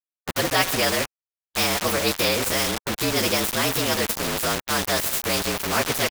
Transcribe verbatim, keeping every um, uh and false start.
put it back together and over eight days and competed against nineteen other schools on contests ranging from architecture